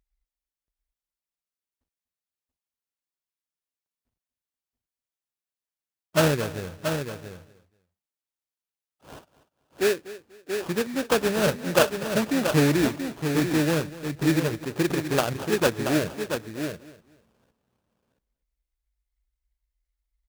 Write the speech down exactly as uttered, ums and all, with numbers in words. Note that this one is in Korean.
네네네. 네네네. 그, 그 정도까지는, 그러니까, 평균 거울이, 거울 쪽은 그래픽이 있대. 그래픽이 별로 안 세가지고, 세가지고.